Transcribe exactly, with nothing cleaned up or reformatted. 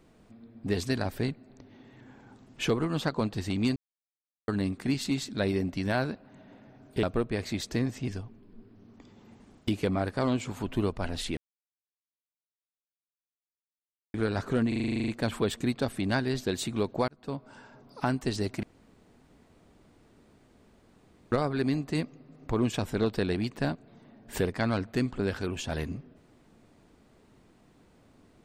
desde la fe sobre unos acontecimientos que ponen en crisis la identidad y la propia existencia y que marcaron su futuro para siempre. El libro de las Crónicas fue escrito a finales del siglo cuarto antes de Cristo, probablemente por un sacerdote levita cercano al templo de Jerusalén.